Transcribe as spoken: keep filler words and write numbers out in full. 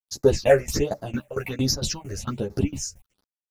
spécialisée en organisation des entreprises.